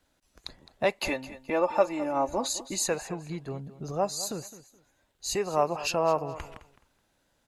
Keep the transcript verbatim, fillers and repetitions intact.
Akken iruḥ ad yeɛḍes, iserreḥ i ugidun, dɣa ṣṣbet, sired ɣer uḥecṛaṛuf.